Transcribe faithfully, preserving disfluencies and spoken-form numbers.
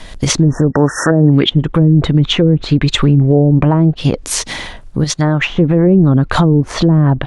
This miserable frame, which had grown to maturity between warm blankets, was now shivering on a cold slab.